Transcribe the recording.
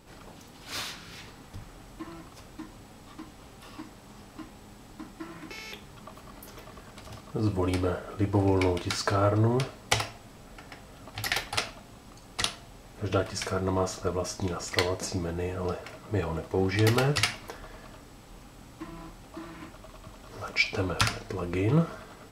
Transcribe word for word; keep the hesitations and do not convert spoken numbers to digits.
Zvolíme libovolnou tiskárnu. Každá tiskárna má své vlastní nastavovací menu, ale my ho nepoužijeme. Načteme plugin.